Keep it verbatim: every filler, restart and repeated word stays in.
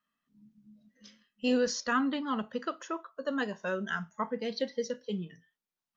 He was standing on a pickup truck with a megaphone and propagated his opinion.